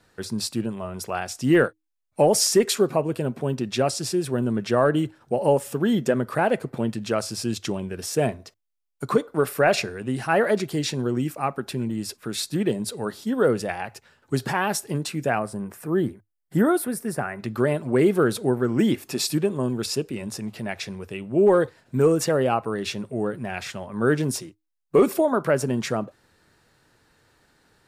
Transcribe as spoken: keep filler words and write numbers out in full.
in student loans last year. All six Republican-appointed justices were in the majority, while all three Democratic-appointed justices joined the dissent. A quick refresher, the Higher Education Relief Opportunities for Students, or HEROES Act, was passed in two thousand three. HEROES was designed to grant waivers or relief to student loan recipients in connection with a war, military operation, or national emergency. Both former President Trump